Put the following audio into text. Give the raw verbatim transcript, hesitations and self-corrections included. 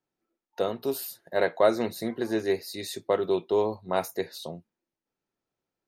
Tantos era quase um simples exercício para o doutor Masterson.